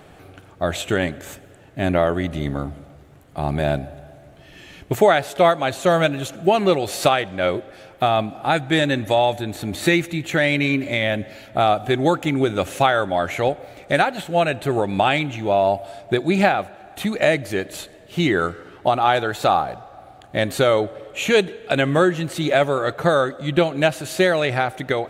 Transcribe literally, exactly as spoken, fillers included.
our strength, and our Redeemer. Amen. Before I start my sermon, just one little side note. Um, I've been involved in some safety training and uh, been working with the fire marshal. And I just wanted to remind you all that we have two exits here on either side. And so should an emergency ever occur, you don't necessarily have to go